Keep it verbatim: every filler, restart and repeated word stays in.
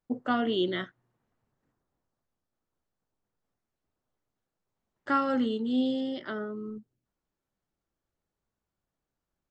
พวกเกาหลีนะเกาหลีนี่เอ่ม